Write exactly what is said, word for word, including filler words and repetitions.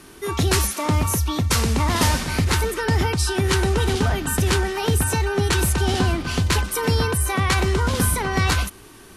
You can start speaking up. Nothing's gonna hurt you the way the words do when they settle near your skin. Kept on the inside, no sunlight.